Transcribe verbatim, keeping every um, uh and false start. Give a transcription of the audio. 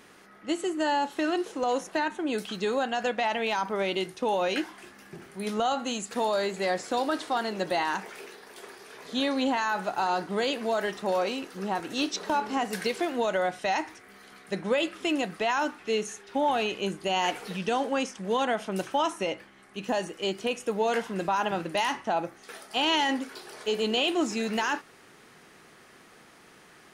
This is the Fill and Flow Spat from Yukido, another battery operated toy. We love these toys. They are so much fun in the bath. Here we have a great water toy. We have each cup has a different water effect. The great thing about this toy is that you don't waste water from the faucet because it takes the water from the bottom of the bathtub, and it enables you not